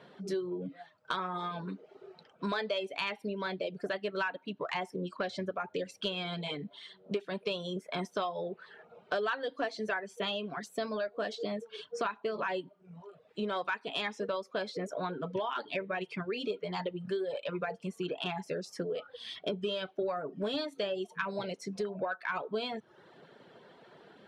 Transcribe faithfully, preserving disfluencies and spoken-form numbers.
do um, Mondays Ask Me Monday, because I get a lot of people asking me questions about their skin and different things. And so a lot of the questions are the same or similar questions. So I feel like, you know, if I can answer those questions on the blog, everybody can read it, then that'll be good. Everybody can see the answers to it. And then for Wednesdays, I wanted to do Workout Wednesday.